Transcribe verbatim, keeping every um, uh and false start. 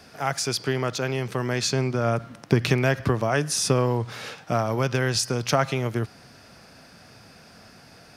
access pretty much any information that the Kinect provides. So uh, whether it's the tracking of your